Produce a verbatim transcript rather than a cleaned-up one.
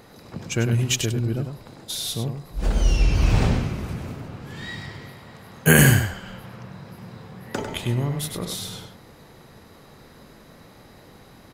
Schön hinstellen wieder. So. Okay, was ist das?